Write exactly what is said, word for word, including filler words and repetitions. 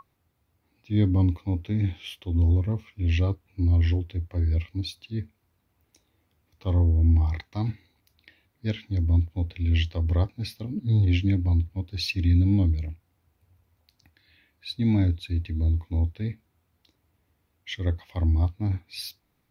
Две банкноты сто долларов лежат на желтой поверхности второго марта. Верхняя банкнота лежит обратной стороной, и нижняя банкнота с серийным номером. Снимаются эти банкноты широкоформатно с